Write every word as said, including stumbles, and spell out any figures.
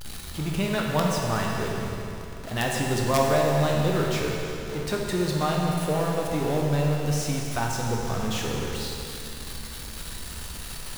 He became at once mind-ridden, and as he was well read in light literature, it took to his mind the form of the old man with the seed fastened upon his shoulders.